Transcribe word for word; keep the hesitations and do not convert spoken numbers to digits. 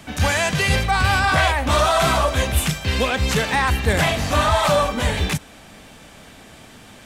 twenty-five. Great moments. What you're after. Great moments.